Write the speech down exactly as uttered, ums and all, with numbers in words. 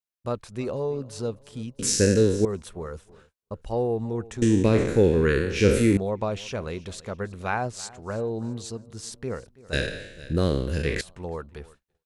But the odes of Keats and of Wordsworth, a poem or two by Coleridge, a few more by Shelley, discovered vast realms of the spirit that none had explored before.